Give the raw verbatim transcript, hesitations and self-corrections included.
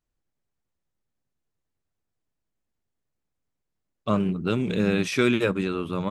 Anladım. Ee, şöyle yapacağız o zaman.